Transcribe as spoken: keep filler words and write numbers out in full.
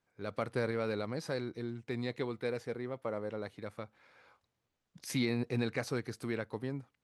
la parte de arriba de la mesa. Él, él tenía que voltear hacia arriba para ver a la jirafa, si en, en el caso de que estuviera comiendo.